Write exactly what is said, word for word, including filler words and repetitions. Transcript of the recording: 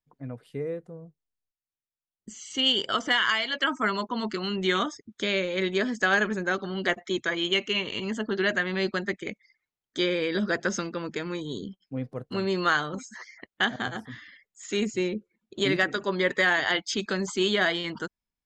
en objetos. Sí, o sea, a él lo transformó como que un dios, que el dios estaba representado como un gatito allí, ya que en esa cultura también me di cuenta que, que los gatos son como que muy, Muy muy importante. mimados. Ah, Ajá, sí. sí, sí. Y el gato Y convierte a- al chico en silla y entonces.